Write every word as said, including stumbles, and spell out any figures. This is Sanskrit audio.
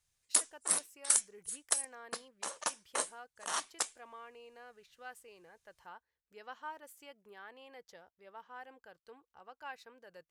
शिक्षकत्वस्य दृढीकरणानि व्यक्तिभ्यः कतिचित् प्रमाणेन विश्वासेन तथा व्यवहारस्य ज्ञानेन च व्यवहारं कर्तुम् अवकाशं ददति।